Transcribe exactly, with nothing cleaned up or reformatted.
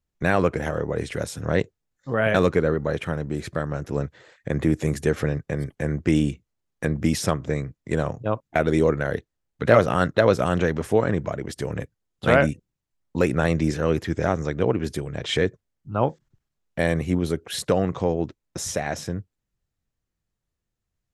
Now look at how everybody's dressing, right? Right. Now look at everybody trying to be experimental and and do things different and and, and be and be something, you know, yep. out of the ordinary. But that was on that was Andre before anybody was doing it. ninety, right. Late nineties, early two thousands, like nobody was doing that shit. Nope. And he was a stone cold assassin.